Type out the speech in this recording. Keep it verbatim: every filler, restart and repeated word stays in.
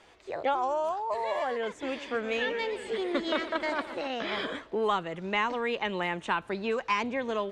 Oh, a little smooch for me. Come and see me at the sale. Love it. Mallory and lamb chop for you and your little